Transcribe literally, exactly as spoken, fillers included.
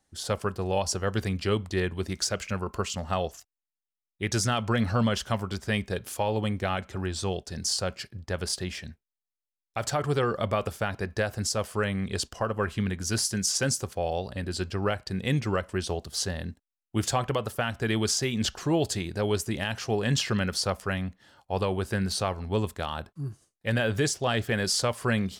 who suffered the loss of everything Job did with the exception of her personal health. It does not bring her much comfort to think that following God could result in such devastation. I've talked with her about the fact that death and suffering is part of our human existence since the fall and is a direct and indirect result of sin. We've talked about the fact that it was Satan's cruelty that was the actual instrument of suffering, although within the sovereign will of God, mm. and that this life and its suffering